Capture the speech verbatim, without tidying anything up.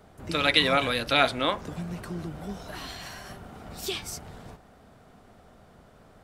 Esto habrá que llevarlo ahí atrás, ¿no?